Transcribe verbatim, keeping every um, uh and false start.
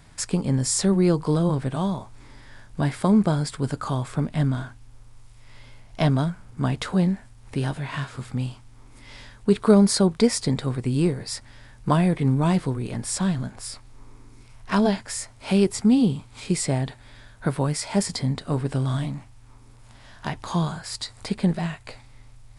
basking in the surreal glow of it all, my phone buzzed with a call from Emma. Emma, my twin, the other half of me. We'd grown so distant over the years, mired in rivalry and silence. "Alex, hey, it's me," she said, her voice hesitant over the line. I paused, taken back.